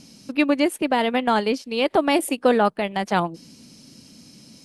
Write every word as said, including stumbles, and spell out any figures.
क्योंकि मुझे इसके बारे में नॉलेज नहीं है, तो मैं इसी को लॉक करना चाहूंगी।